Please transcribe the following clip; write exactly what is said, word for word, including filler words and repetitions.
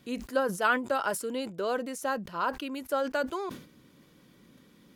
इतलो जाणटो आसूनय दर दिसा धा किमी चलता तूं?